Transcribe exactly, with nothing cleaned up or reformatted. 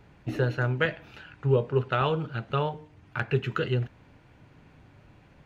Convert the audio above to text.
bisa sampai dua puluh tahun atau ada juga yang